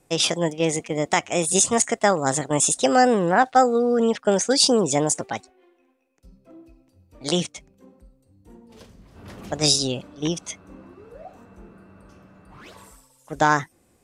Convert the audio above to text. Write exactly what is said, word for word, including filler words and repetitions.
Еще одна дверь закрыта. Так, здесь у нас какая-то лазерная система. На полу ни в коем случае нельзя наступать. Лифт. Подожди, лифт. Куда?